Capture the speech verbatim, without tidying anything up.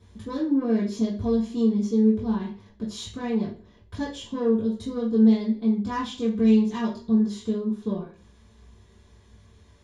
Not one word said Polyphemus in reply, but sprang up, clutched hold of two of the men, and dashed their brains out on the stone floor.